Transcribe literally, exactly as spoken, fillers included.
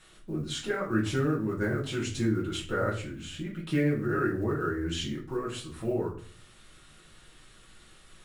When the scout returned with answers to the dispatches, he became very wary as she approached the fort.